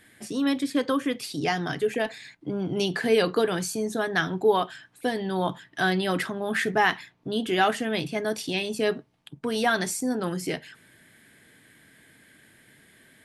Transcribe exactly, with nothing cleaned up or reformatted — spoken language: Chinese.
因为这些都是体验嘛，就是嗯，你可以有各种心酸、难过、愤怒，呃，你有成功、失败，你只要是每天都体验一些不一样的新的东西。